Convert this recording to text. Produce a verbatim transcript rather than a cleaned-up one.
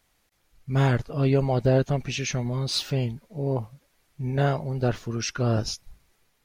مرد: آیا مادرتان پیش شماست؟ فین: اوه نه، اون در فروشگاه است.